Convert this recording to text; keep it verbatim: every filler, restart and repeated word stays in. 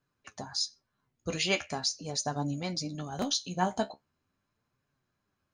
projectes i esdeveniments innovadors i d'alta qualitat.